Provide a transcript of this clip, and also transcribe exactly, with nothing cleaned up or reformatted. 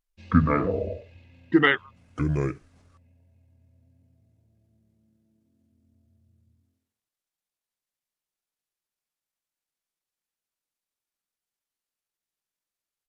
Good night, all. Good night. Good night.